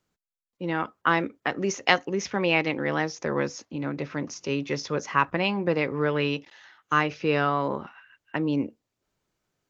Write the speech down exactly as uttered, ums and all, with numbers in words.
You know, I'm at least at least for me, I didn't realize there was, you know, different stages to what's happening, but it really, I feel, I mean,